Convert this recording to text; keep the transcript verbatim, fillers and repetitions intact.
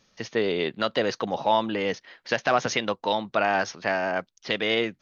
este, no te ves como homeless, o sea, estabas haciendo compras, o sea, se ve